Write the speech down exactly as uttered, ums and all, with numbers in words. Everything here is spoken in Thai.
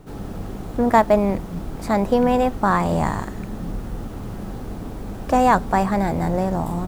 มันกลายเป็นฉันที่ไม่ได้ไปอ่ะแกอยากไปขนาดนั้นเลยเหรอ